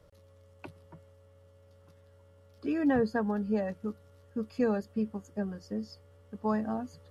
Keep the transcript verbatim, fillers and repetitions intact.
Do you know someone here who, who cures people's illnesses? The boy asked.